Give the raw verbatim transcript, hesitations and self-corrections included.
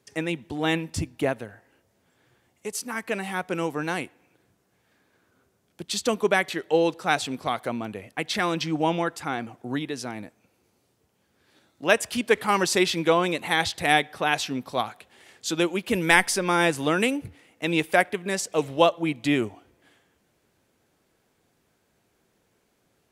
and they blend together. It's not going to happen overnight. But just don't go back to your old classroom clock on Monday. I challenge you one more time, redesign it. Let's keep the conversation going at hashtag classroom clock so that we can maximize learning and the effectiveness of what we do.